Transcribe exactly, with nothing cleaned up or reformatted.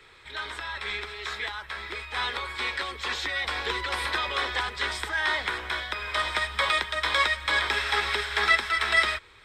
Nam zabiły świat i ta noc nie kończy się, tylko z tobą tańczyć chcę.